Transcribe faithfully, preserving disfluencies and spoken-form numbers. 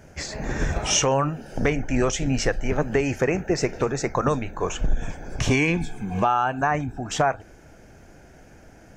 Son veintidós iniciativas de diferentes sectores económicos que van a impulsar